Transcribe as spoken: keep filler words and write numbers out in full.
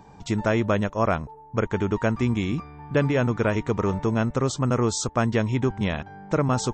dicintai banyak orang, berkedudukan tinggi, dan dianugerahi keberuntungan terus-menerus sepanjang hidupnya, termasuk